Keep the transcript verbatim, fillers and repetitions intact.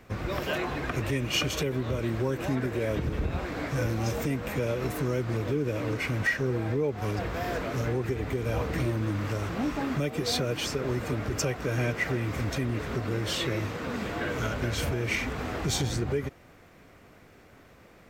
Again, it's just everybody working together. And I think uh, if we're able to do that, which I'm sure we will be, uh, we'll get a good outcome and uh, make it such that we can protect the hatchery and continue to produce uh, uh, these fish. This is the biggest